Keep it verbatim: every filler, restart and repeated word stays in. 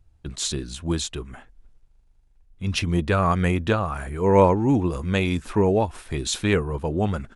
Is wisdom. Inchi Midar may die, or our ruler may throw off his fear of a woman,